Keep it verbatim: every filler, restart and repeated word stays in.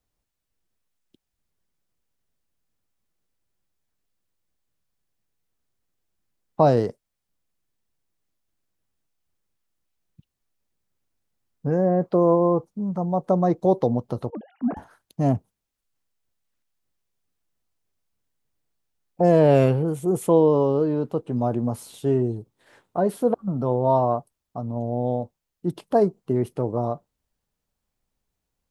はい。えっと、たまたま行こうと思ったとこね。ええ、そそういう時もありますし、アイスランドは、あの行きたいっていう人が